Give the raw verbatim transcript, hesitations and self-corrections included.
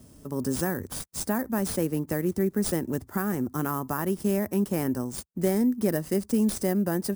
desserts. Start by saving thirty-three percent with Prime on all body care and candles. Then get a fifteen stem bunch of